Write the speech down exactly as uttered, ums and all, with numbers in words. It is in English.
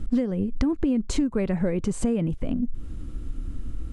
Lily, don't be in too great a hurry to say anything.